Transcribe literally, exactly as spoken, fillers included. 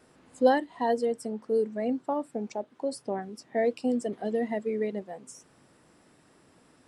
Flood hazards include rainfall from tropical storms, hurricanes and other heavy rain events.